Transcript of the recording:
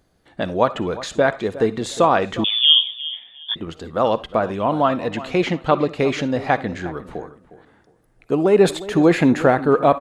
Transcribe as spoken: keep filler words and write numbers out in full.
and what to expect if they decide to. It was developed by the online education publication The Hechinger Report. The latest tuition tracker up